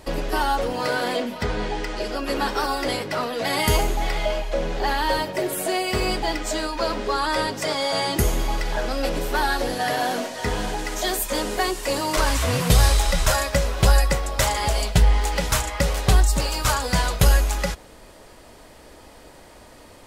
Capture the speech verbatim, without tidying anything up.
You call the one, you're gonna be my only, only. I can see that you were watching. I'ma make you fall in love. Just sit back and watch me work, work, work, daddy. Watch me while I work.